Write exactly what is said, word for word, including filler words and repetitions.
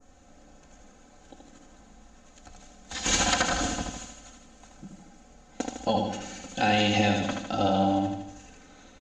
Oh, I have uh